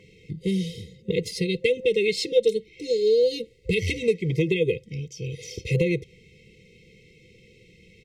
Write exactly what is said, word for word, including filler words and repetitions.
마치 제가 땅바닥에 심어져서 꾹 박히는 느낌이 들더라고요. 알지, 알지. 바닥에